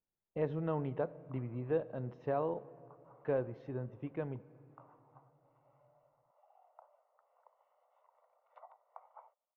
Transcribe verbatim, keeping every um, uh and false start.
És una unitat dividida en cel que s'identifica mitjançant una fletxa.